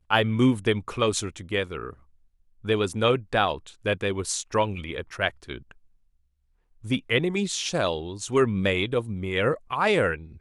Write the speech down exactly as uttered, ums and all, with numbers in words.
I moved them closer together. There was no doubt that they were strongly attracted. The enemy's shells were made of mere iron.